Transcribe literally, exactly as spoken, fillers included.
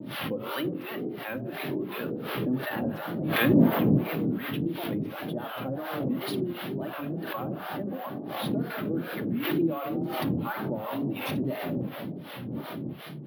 But LinkedIn has the capability to do that. Then you can reach people based on job title, industry, likely to buy, and more. Start converting your B two B audience to high quality leads today.